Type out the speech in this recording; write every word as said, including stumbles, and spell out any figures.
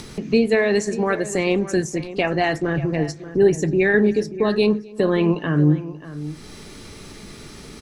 These are, this is more of the same. So this is a cat with asthma who has really severe mucus plugging, filling um,